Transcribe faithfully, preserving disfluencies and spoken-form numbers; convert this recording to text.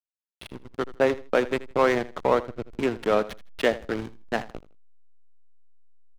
She was replaced by Victoria Court of Appeal judge Geoffrey Nettle.